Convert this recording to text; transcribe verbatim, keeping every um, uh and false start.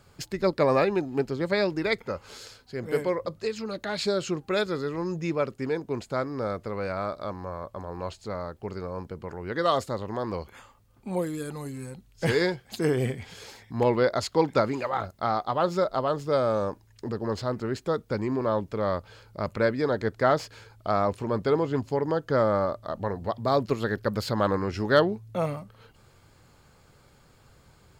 estic al calendari mentre jo feia el directe. O sigui, en Pepo és una caixa de sorpreses, és un divertiment constant uh, treballar amb, uh, amb el nostre coordinador, en Pepo Rubio. Què tal estàs, Armando? Muy bien, muy bien. Sí? Sí. Molt bé. Escolta, vinga, va. Uh, abans de, abans de, de començar l'entrevista tenim una altra uh, prèvia, en aquest cas. Uh, el Formentera ens informa que... Uh, bueno, vosaltres aquest cap de setmana no jugueu. Ah.